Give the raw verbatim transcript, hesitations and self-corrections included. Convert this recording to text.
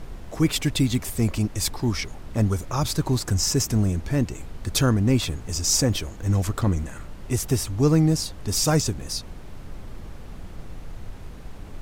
Quick strategic thinking is crucial, and with obstacles consistently impending, determination is essential in overcoming them. It's this willingness, decisiveness,